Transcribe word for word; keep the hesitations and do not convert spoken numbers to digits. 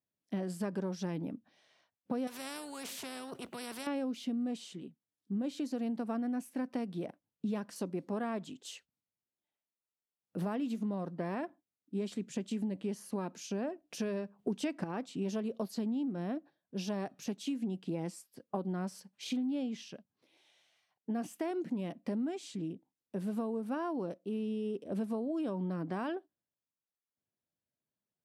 z zagrożeniem. Pojawiały się i pojawiają się myśli, myśli zorientowane na strategię, jak sobie poradzić. Walić w mordę, jeśli przeciwnik jest słabszy, czy uciekać, jeżeli ocenimy, że przeciwnik jest od nas silniejszy. Następnie te myśli wywoływały i wywołują nadal